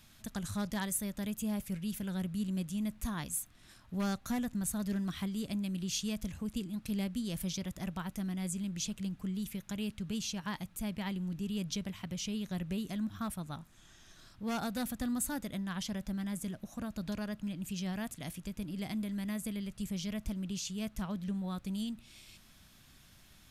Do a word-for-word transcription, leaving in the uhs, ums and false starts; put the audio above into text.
المناطق الخاضعة لسيطرتها في الريف الغربي لمدينة تعز. وقالت مصادر محلية أن ميليشيات الحوثي الانقلابية فجرت أربعة منازل بشكل كلي في قرية تبيشعة التابعة لمديرية جبل حبشي غربي المحافظة. وأضافت المصادر أن عشرة منازل أخرى تضررت من الانفجارات، لافتة إلى أن المنازل التي فجرتها الميليشيات تعود لمواطنين